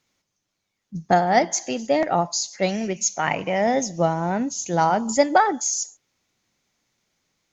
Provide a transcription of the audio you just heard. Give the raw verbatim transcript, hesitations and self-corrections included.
Birds feed their offspring with spiders, worms, slugs, and bugs.